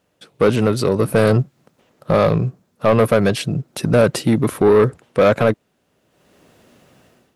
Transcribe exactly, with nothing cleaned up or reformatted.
Legend of Zelda fan. Um, I don't know if I mentioned to that to you before, but I kind of